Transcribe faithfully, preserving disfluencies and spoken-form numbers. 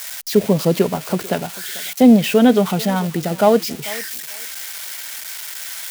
是混合酒吧 cocktail 吧，像你说那种好像比较高级。